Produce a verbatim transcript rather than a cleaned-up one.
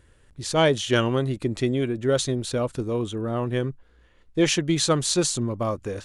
Besides, gentlemen, he continued, addressing himself to those around him, there should be some system about this.